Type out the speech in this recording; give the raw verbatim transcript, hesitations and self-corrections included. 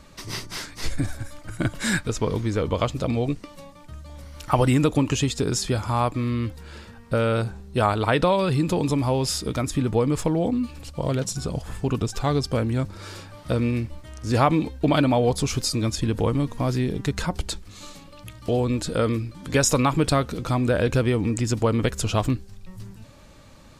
Das war irgendwie sehr überraschend am Morgen. Aber die Hintergrundgeschichte ist, wir haben äh, ja leider hinter unserem Haus ganz viele Bäume verloren. Das war letztens auch Foto des Tages bei mir. Ähm, sie haben, um eine Mauer zu schützen, ganz viele Bäume quasi gekappt. Und ähm, gestern Nachmittag kam der L K W, um diese Bäume wegzuschaffen.